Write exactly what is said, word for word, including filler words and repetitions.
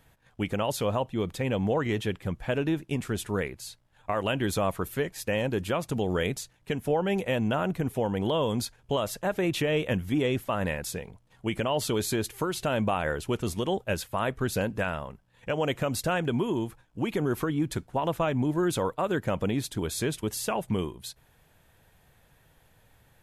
We can also help you obtain a mortgage at competitive interest rates. Our lenders offer fixed and adjustable rates, conforming and non-conforming loans, plus F H A and V A financing. We can also assist first-time buyers with as little as five percent down. And when it comes time to move, we can refer you to qualified movers or other companies to assist with self-moves.